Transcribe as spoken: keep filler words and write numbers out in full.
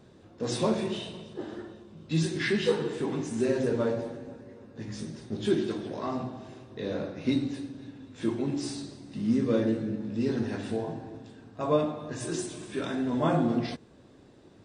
dass häufig diese Geschichten für uns sehr, sehr weit weg sind. Natürlich, der Koran, er hebt für uns die jeweiligen Lehren hervor, aber es ist für einen normalen Menschen